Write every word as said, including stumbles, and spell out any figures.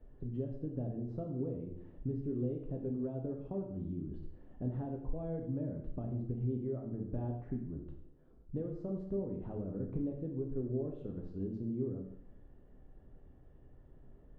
suggested that in some way Mister Lake had been rather hardly used, and had acquired merit by his behavior under bad treatment. There was some story, however, connected with her war services in Europe